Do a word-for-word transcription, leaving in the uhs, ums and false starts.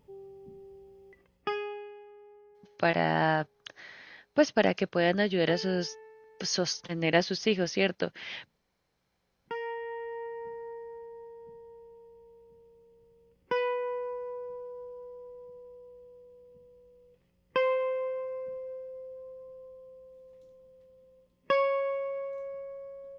para, pues para que puedan ayudar a sus, sostener a sus hijos, ¿cierto?